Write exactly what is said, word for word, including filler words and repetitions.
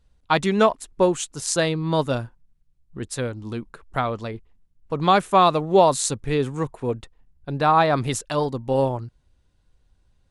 "I do not boast the same mother," returned Luke, proudly, "but my father was Sir Piers Rookwood, and I am his elder born."